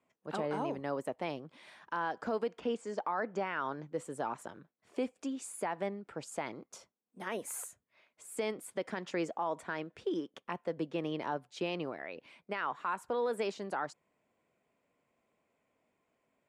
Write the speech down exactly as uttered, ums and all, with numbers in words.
which oh, I didn't oh. even know was a thing. Uh, COVID cases are down. This is awesome. fifty-seven percent. Nice. Since the country's all-time peak at the beginning of January. Now, hospitalizations are